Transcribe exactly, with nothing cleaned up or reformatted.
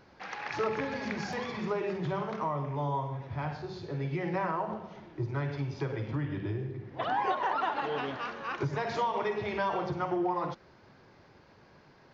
So the fifties and sixties, ladies and gentlemen, are long past us, and the year now is nineteen seventy-three, you dig? This next song, when it came out, went to number one on